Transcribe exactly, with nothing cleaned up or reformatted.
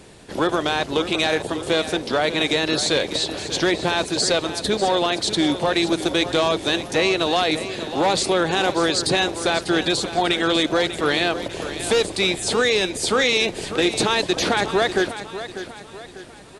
River Mat looking at it from fifth, and Dragon again is sixth. Straight Path is seventh. Two more lengths to Party with the Big Dog. Then Day in a Life. Rustler Hanover is tenth after a disappointing early break for him. fifty-three and three. They've tied the track record.